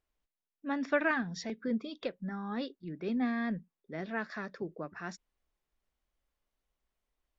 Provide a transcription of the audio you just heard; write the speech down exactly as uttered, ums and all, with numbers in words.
มันฝรั่งใช้พื้นที่เก็บน้อย อยู่ได้นาน และราคาถูกกว่าพาส